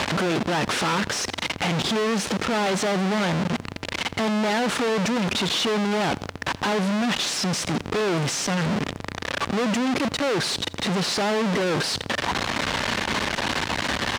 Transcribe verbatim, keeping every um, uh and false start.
Great Black Fox, and here's the prize I've won. And now for a drink to cheer me up. I've mushed since the early sun. We'll drink a toast to the sorry ghost